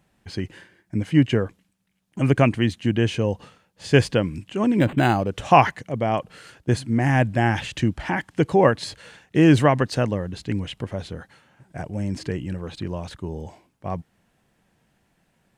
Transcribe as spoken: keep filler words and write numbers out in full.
in the future of the country's judicial system. Joining us now to talk about this mad dash to pack the courts is Robert Sedler, a distinguished professor at Wayne State University Law School. Bob.